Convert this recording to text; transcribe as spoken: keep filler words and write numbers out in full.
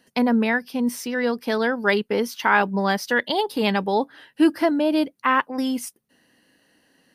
an American serial killer, rapist, child molester, and cannibal who committed at least